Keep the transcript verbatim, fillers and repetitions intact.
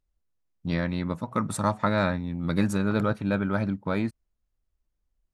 يعني بفكر بصراحة في حاجة، يعني المجال زي ده دلوقتي اللاب الواحد الكويس